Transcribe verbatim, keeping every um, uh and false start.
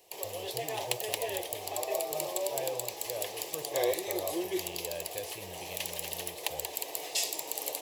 Yeah, the first one I'll start off with the uh, Jesse in the beginning when he moves to